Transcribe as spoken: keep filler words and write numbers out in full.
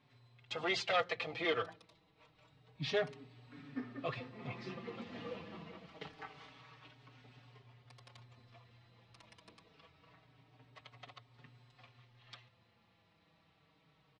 To restart the computer. You sure? Okay, thanks.